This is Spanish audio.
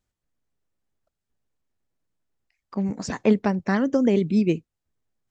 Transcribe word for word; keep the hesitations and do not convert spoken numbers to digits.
Como, o sea, el pantano es donde él vive.